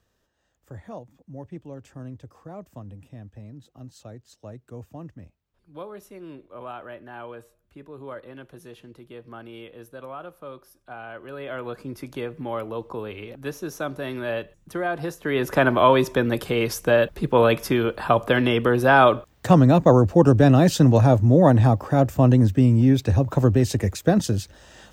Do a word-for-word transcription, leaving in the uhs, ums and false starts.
For help, more people are turning to crowdfunding campaigns on sites like GoFundMe. What we're seeing a lot right now with people who are in a position to give money is that a lot of folks uh, really are looking to give more locally. This is something that throughout history has kind of always been the case, that people like to help their neighbors out. Coming up, our reporter Ben Eisen will have more on how crowdfunding is being used to help cover basic expenses.